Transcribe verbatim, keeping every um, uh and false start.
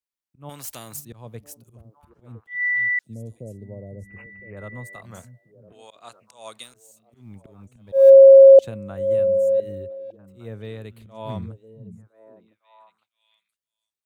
någonstans jag har växt upp och inte mig själv vara representerad någonstans. Nej. Och att dagens ungdom kan känna igen sig i tv, reklam,